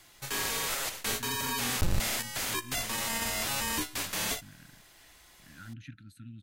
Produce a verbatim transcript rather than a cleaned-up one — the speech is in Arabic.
عنده شركه استيراد